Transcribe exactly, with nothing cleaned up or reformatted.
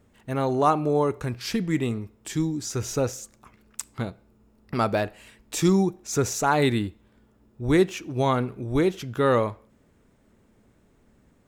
and a lot more contributing to success. My bad. To society. Which one, which girl